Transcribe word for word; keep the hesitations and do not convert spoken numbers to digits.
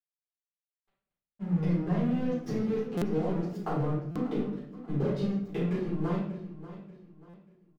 The manager simply wants our putting budget into the mind.